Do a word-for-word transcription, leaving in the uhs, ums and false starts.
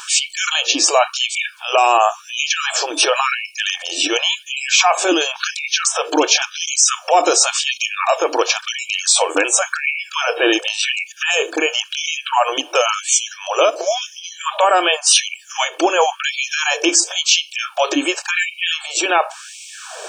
fincări legislative la legea de funcționare a televiziunii, în așa fel încât această procedură să poată să fie generată, procedură de insolvență, creditoră televiziunii de creditui într-o anumită formulă, cu următoarea mențiune. Voi pune o prevedere explicită, potrivit care televiziunea